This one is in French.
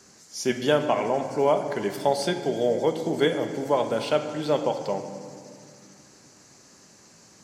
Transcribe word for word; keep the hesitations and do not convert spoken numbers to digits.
C'est bien par l'emploi que les Français pourront retrouver un pouvoir d'achat plus important.